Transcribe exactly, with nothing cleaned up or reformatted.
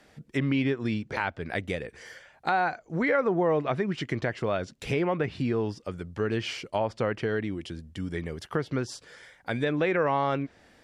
immediately happen. I get it. Uh, We Are the World, I think we should contextualize, came on the heels of the British All-Star charity, which is Do They Know It's Christmas? And then later on,